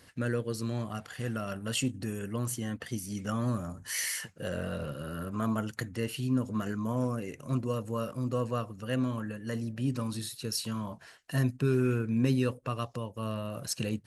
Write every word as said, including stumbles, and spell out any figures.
Malheureusement, après la, la chute de l'ancien président euh, Muammar Kadhafi, normalement, et on doit avoir, on doit avoir vraiment le- la Libye dans une situation un peu meilleure par rapport à ce qu'elle a été